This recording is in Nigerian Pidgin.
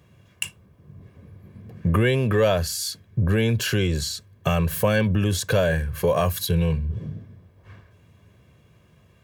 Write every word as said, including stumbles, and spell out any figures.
Green grass, green trees, and fine blue sky for afternoon.